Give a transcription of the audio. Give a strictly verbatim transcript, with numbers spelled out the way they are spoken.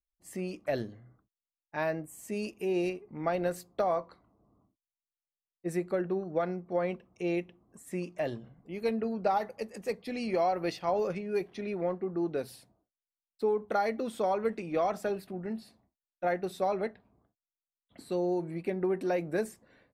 C L, and C A minus torque is equal to one point eight C L. You can do that. It's actually your wish how you actually want to do this. So try to solve it yourself, students. Try to solve it. So we can do it like this.